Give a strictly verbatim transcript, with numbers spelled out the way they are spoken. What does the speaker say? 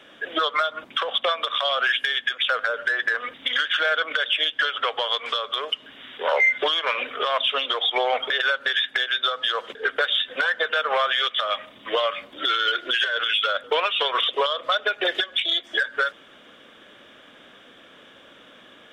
Yox, mən çoxdan da xaricdəydim, səfərdəydim. Yüklərim də ki, göz qabağındadır. Buyurun, açın, yoxluğun, elə bir istedad yox. Bəs nə qədər valyuta var e, üzərinizdə? Onu soruşdular. Mən də dedim ki,